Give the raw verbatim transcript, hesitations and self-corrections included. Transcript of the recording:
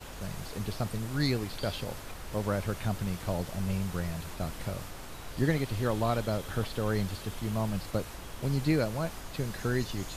things into something really special over at her company called a name brand dot co. You're going to get to hear a lot about her story in just a few moments, but when you do, I want to encourage you